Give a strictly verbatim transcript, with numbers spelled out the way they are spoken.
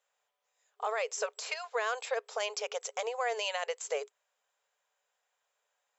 All right, so two round-trip plane tickets anywhere in the United States.